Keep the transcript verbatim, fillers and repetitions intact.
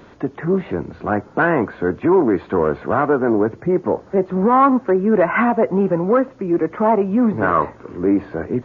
institutions like banks or jewelry stores rather than with people. It's wrong for you to have it and even worse for you to try to use it. Now, Lisa, it's